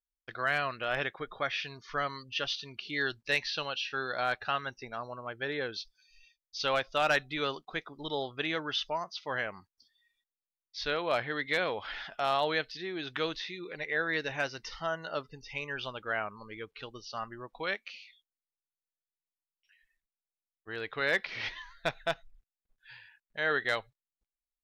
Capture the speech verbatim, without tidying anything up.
The ground. I had a quick question from Justin Keir. Thanks so much for uh, commenting on one of my videos. So I thought I'd do a quick little video response for him. So uh, here we go. Uh, all we have to do is go to an area that has a ton of containers on the ground. Let me go kill this zombie real quick. Really quick. There we go.